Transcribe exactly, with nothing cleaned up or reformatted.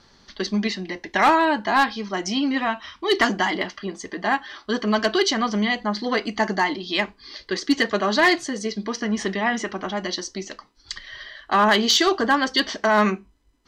То есть мы пишем для Петра, Дарьи, Владимира, ну и так далее, в принципе, да. Вот это многоточие, оно заменяет нам слово «и так далее». То есть список продолжается, здесь мы просто не собираемся продолжать дальше список. А еще, когда у нас идет